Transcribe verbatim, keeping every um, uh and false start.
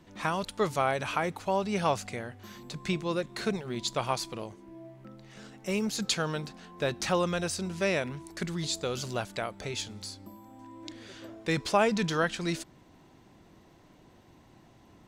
how to provide high-quality healthcare to people that couldn't reach the hospital. AIMS determined that a telemedicine van could reach those left-out patients. They applied to Direct Relief